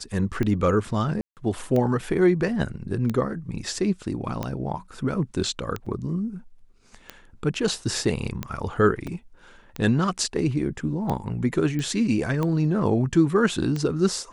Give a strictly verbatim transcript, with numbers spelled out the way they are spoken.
and pretty butterflies will form a fairy band and guard me safely while I walk throughout this dark woodland. But just the same, I'll hurry, and not stay here too long, because you see I only know two verses of the